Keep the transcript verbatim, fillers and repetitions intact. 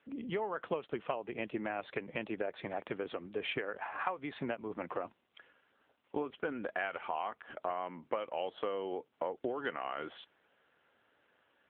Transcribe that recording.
Your work closely followed the anti-mask and anti-vaccine activism this year. How have you seen that movement grow? Well, it's been ad hoc, um, but also uh, organized.